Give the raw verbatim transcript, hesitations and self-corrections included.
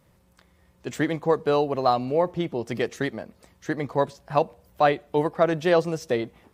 The treatment court bill would allow more people to get treatment. Treatment courts help fight overcrowded jails in the state